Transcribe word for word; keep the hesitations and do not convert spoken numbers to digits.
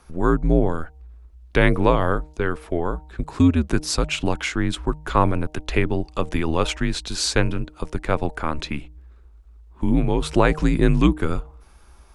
Word more. Danglars, therefore, concluded that such luxuries were common at the table of the illustrious descendant of the Cavalcanti, who most likely in Lucca